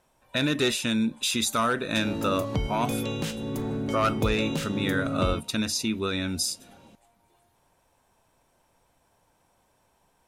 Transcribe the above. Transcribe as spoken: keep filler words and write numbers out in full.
In addition, she starred in the off-Broadway premiere of Tennessee Williams'